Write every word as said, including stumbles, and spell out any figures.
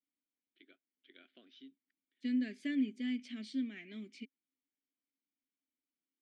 这个这个放心。真的，像你在超市买那种切。